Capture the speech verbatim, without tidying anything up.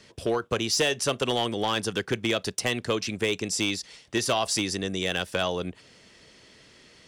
report, but he said something along the lines of there could be up to ten coaching vacancies this offseason in the N F L, and